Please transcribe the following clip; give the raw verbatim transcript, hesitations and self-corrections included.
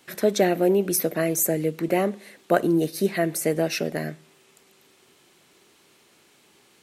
تا جوانی بیست و پنج ساله بودم با این یکی هم صدا شدم.